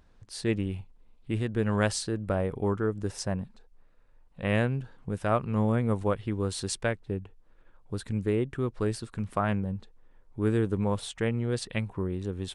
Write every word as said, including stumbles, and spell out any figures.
city, he had been arrested by order of the Senate, and, without knowing of what he was suspected, was conveyed to a place of confinement, whither the most strenuous enquiries of his